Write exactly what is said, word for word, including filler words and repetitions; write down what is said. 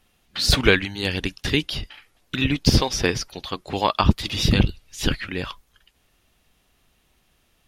Sous la lumière électrique, il lutte sans cesse contre un courant artificiel, circulaire.